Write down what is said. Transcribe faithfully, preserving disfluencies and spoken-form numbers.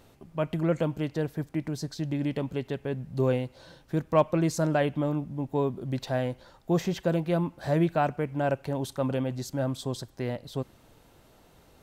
Particular temperature fifty to sixty degree temperature पे धोएं, फिर प्रॉपरली सनलाइट में उनको बिछाएं। कोशिश करें कि हम हैवी कारपेट ना रखें उस कमरे में जिसमें हम सो सकते हैं। सो